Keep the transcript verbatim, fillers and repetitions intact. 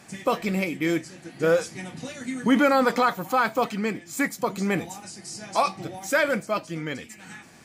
Fucking hate, dude. The, we've been on the clock for five fucking minutes. Six fucking minutes. Oh, seven fucking minutes.